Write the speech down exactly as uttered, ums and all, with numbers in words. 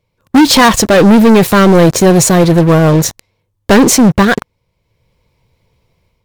We chat about moving your family to the other side of the world, bouncing back